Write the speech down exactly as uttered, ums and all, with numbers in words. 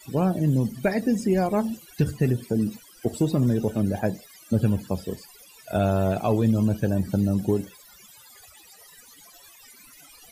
وإنه بعد الزيارة تختلف، وخصوصا لما يروحون لحد مثل متخصص أو إنه مثلا خلنا نقول